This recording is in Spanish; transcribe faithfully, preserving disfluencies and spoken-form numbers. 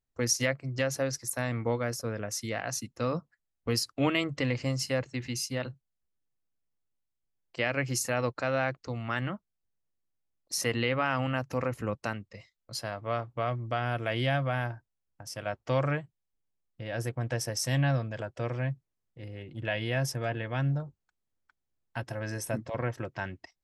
pues ya que ya sabes que está en boga esto de las I As y todo, pues una inteligencia artificial que ha registrado cada acto humano se eleva a una torre flotante. O sea, va, va, va, la I A va hacia la torre. Eh, haz de cuenta esa escena donde la torre eh, y la I A se va elevando a través de esta torre flotante.